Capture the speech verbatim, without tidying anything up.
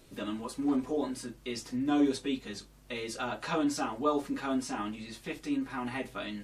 And what's more important to, is to know your speakers. Is uh, Cohen Sound, Well from Cohen Sound uses fifteen pound headphones